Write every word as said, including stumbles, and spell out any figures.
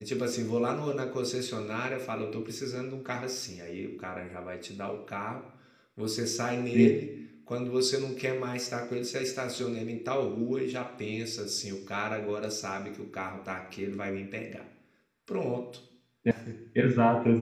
Tipo assim, vou lá no- na concessionária, falo, eu tô precisando de um carro assim. Aí o cara já vai te dar o carro, você sai Sim. nele. Quando você não quer mais estar com ele, você estaciona ele em tal rua e já pensa assim, o cara agora sabe que o carro tá aqui, ele vai vir pegar. Pronto. É, exato,